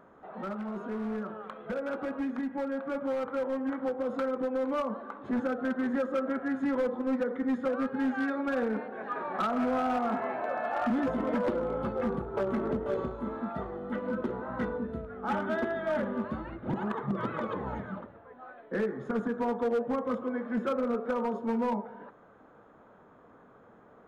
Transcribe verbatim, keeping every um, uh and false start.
Maman Seigneur, donne un peu de musique pour les peuples, on va faire au mieux pour passer un bon moment. Si ça te fait plaisir, ça me fait plaisir. Entre nous, il n'y a qu'une histoire de plaisir, mais à moi. Arrête! Eh, ça c'est pas encore au point parce qu'on écrit ça dans notre cave en ce moment.